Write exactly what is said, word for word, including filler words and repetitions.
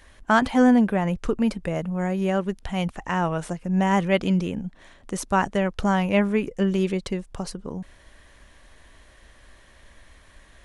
Aunt Helen and Granny put me to bed, where I yelled with pain for hours like a mad Red Indian, despite their applying every alleviative possible.